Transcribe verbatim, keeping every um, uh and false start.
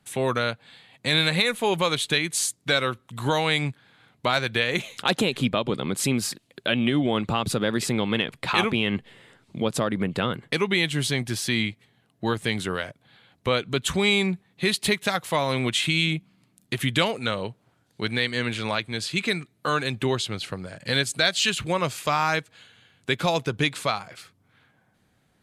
Florida, and in a handful of other states that are growing by the day. I can't keep up with them. It seems a new one pops up every single minute, copying it'll, what's already been done. It'll be interesting to see where things are at. But between his TikTok following, which he, if you don't know, with name, image, and likeness, he can earn endorsements from that. And it's that's just one of five. They call it the Big Five.